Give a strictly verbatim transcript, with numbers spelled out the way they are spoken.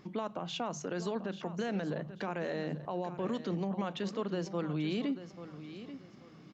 întâmplat așa, să rezolve problemele care au apărut în urma acestor dezvăluiri,